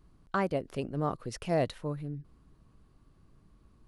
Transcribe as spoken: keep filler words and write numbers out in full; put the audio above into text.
I don't think the Marquis cared for him.